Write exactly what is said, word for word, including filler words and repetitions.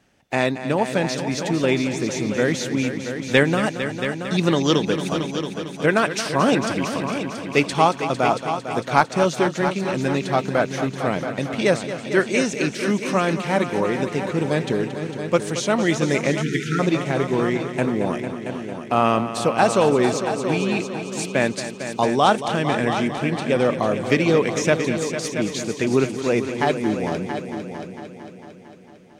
And no offense to these two ladies, they seem very sweet. They're not even a little bit funny. They're not trying to be funny. They talk about the cocktails they're drinking, and then they talk about true crime. And P S, there is a true crime category that they could have entered, but for some reason they entered the comedy category and won. Um, so as always, we spent a lot of time and energy putting together our video acceptance speech that they would have played had we won.